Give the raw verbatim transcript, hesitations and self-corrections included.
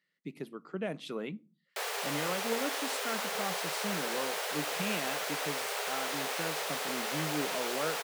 because we're credentialing. And you're like, well, let's just start the process sooner. Well, we can't because uh, the insurance companies usually alert